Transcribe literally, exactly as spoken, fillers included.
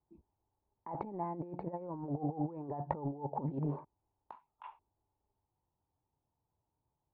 ate nandeeterayo omugogo gw'engatto ogwokubiri.